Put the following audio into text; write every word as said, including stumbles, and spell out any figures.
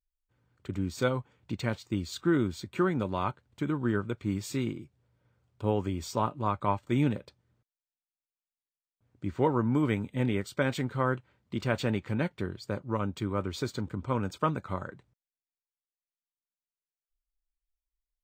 To do so, detach the screws securing the lock to the rear of the P C. Pull the slot lock off the unit. Before removing any expansion card, detach any connectors that run to other system components from the card.